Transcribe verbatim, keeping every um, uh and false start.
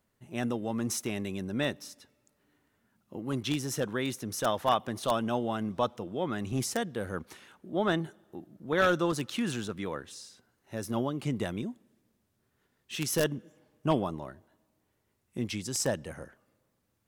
and the woman standing in the midst. When Jesus had raised himself up and saw no one but the woman, he said to her, "Woman, where are those accusers of yours? Has no one condemned you?" She said, "No one, Lord." And Jesus said to her,